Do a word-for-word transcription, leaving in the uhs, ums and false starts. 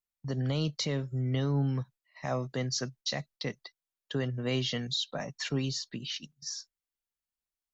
The native Nuum have been subjected to invasions by three species.